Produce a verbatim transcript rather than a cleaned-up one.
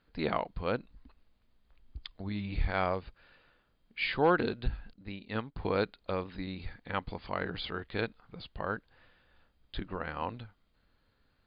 the output. We have shorted the input of the amplifier circuit, this part, to ground.